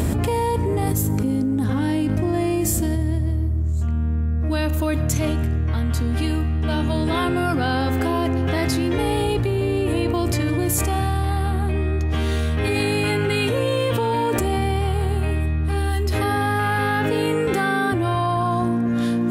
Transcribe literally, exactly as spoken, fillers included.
get nest in high places. Wherefore take unto you the whole armor of God, that ye may be able to withstand in the evil day, and having done all,